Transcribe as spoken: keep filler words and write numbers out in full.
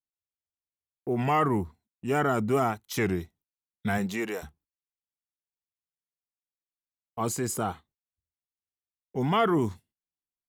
Umaru Yar'Adua chịrị Naịjirịa. Ọsịsa: Umaru